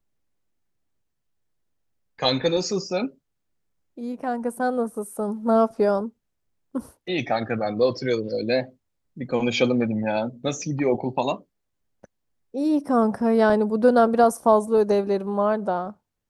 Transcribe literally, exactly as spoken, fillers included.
Kanka nasılsın? İyi kanka sen nasılsın? Ne yapıyorsun? İyi kanka ben de oturuyordum öyle. Bir konuşalım dedim ya. Nasıl gidiyor okul falan? İyi kanka yani bu dönem biraz fazla ödevlerim var da.